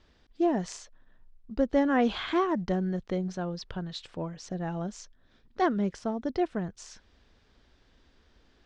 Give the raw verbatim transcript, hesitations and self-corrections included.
"Yes, but then I had done the things I was punished for," said Alice. "That makes all the difference."